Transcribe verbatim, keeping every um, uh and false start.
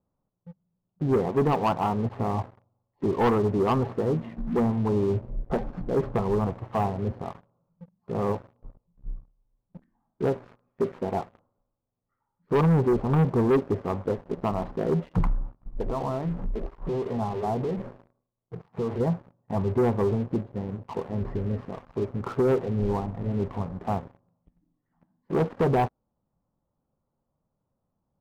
Yeah, we don't want our missile to already be on the stage. When we press the spacebar, we want it to fire a missile. So let's fix that up. So what I'm going to do is I'm going to delete this object that's on our stage. But don't worry, it's still in our library. It's still here. And we do have a linkage name called M C Missile. So we can create a new one at any point in time. So let's go back